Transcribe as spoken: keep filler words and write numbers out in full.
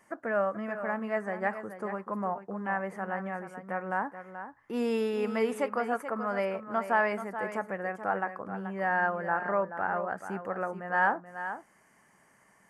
Pero mi mejor amiga es de allá, justo voy como una vez al año a visitarla y me dice cosas como de, no sabes, se te echa a perder toda la comida o la ropa o así por la humedad.